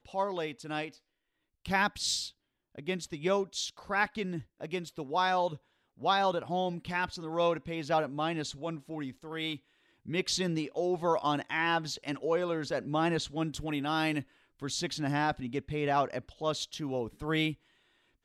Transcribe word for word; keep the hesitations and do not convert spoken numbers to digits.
parlay tonight. Caps against the Yotes, Kraken against the Wild. Wild at home, Caps on the road. It pays out at minus one forty-three. Mix in the over on Avs and Oilers at minus one twenty-nine for six and a half, and you get paid out at plus two oh three.